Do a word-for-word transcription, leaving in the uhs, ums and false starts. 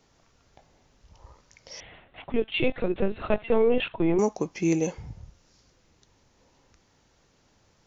Включи, когда захотел мишку, ему купили.